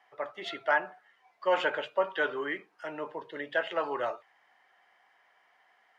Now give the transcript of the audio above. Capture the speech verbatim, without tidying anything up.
participant, cosa que es pot traduir en oportunitats laborals.